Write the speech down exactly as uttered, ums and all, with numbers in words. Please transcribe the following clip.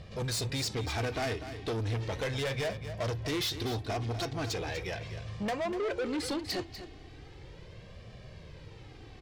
उन्नीस सौ तीस में भारत आए तो उन्हें पकड़ लिया गया और देशद्रोह का मुकदमा चलाया गया। नवंबर उन्नीस सौ छत्तीस